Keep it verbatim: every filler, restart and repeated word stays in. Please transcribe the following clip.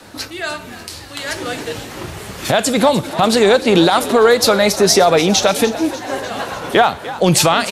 Herzlich willkommen. Haben Sie gehört, die Love Parade soll nächstes Jahr bei Ihnen stattfinden? Ja, und zwar